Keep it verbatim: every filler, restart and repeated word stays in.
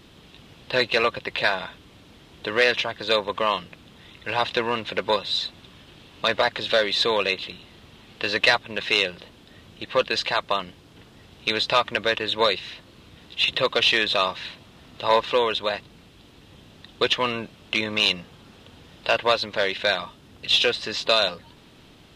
Take a look at the car. The rail track is overgrown. You'll have to run for the bus. My back is very sore lately. There's a gap in the field. He put his cap on. He was talking about his wife. She took her shoes off. The whole floor is wet. Which one do you mean? That wasn't very fair. It's just his style.